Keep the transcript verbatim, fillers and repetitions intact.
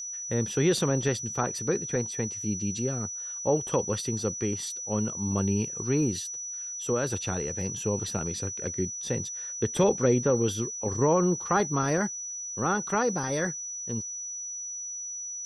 Um, so here's some interesting facts about the twenty twenty-three D G R. All top listings are based on money raised. So it is a charity event, so obviously that makes a, a good sense. The top rider was Ron Kreidmeyer, Ron Kreidmeyer, and